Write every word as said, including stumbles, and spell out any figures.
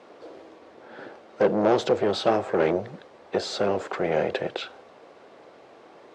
that most of your suffering is self-created.